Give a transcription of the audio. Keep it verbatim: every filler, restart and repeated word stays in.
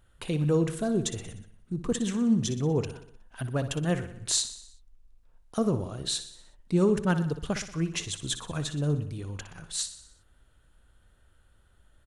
came an old fellow to him who put his rooms in order and went on errands. Otherwise, the old man in the plush breeches was quite alone in the old house.